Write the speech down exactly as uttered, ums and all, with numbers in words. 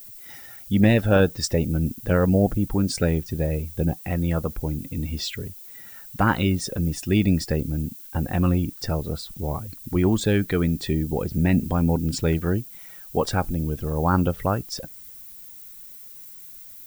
You may have heard the statement, there are more people enslaved today than at any other point in history. That is a misleading statement, and Emily tells us why. We also go into what is meant by modern slavery, what's happening with Rwanda flights.